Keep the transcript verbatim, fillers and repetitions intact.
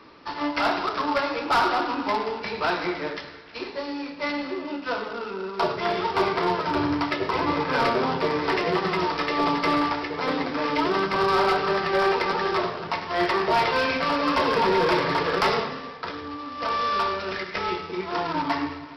Aku tuai malam mungkin bahagia kita tentram.